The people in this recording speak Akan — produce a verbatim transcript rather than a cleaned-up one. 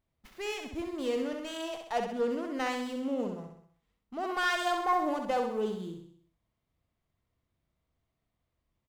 fi mpimienu ne aduonu nan yi mu no momma yɛmmɔ ho dawuro yi.